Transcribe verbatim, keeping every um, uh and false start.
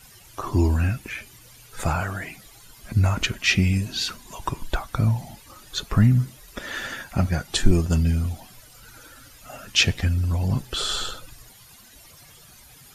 Cool Ranch, Fiery, Nacho Cheese, Loco Taco, Supreme. I've got two of the new uh, chicken roll-ups.